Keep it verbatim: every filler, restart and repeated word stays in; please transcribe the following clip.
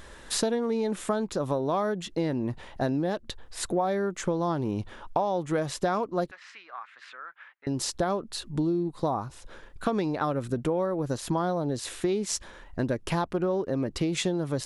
suddenly in front of a large inn, and met Squire Trelawney, all dressed out like a sea officer, in stout blue cloth, coming out of the door with a smile on his face and a capital imitation of a